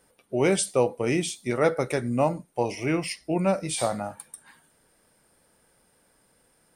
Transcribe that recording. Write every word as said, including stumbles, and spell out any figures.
Oest del país i rep aquest nom pels rius Una i Sana.